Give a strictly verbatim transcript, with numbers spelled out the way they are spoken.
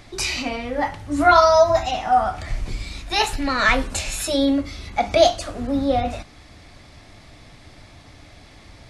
To roll it up. This might seem a bit weird.